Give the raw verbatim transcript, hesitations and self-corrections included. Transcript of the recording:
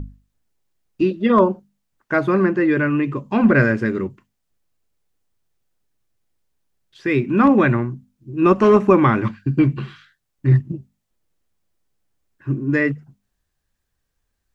Y yo, casualmente, yo era el único hombre de ese grupo. Sí, no, bueno, no todo fue malo. De,